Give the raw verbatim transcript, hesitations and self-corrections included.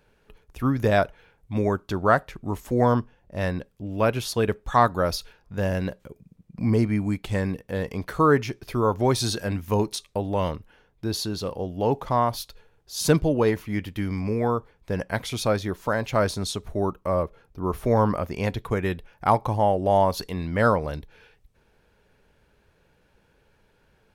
through that more direct reform and legislative progress than maybe we can uh, encourage through our voices and votes alone. This is a, a low-cost, simple way for you to do more than exercise your franchise in support of the reform of the antiquated alcohol laws in Maryland.